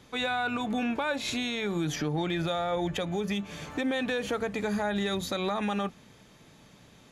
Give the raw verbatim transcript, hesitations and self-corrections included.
ya Lubumbashi, shughuli za uchaguzi zimeendeshwa katika hali ya usalama na